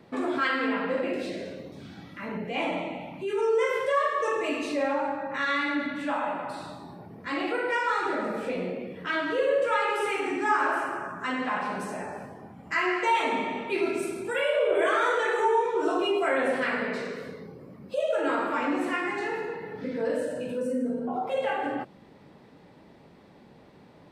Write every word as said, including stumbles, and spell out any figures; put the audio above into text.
to hand me up the picture. And then he will lift up the picture and draw it. And it would come out of the frame. And he would try to save the glass and cut himself. And then he would spring round the room looking for his handkerchief. He could not find his handkerchief because it was in the pocket of the